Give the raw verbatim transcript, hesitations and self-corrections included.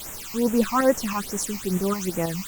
It will be hard to have to sleep indoors again.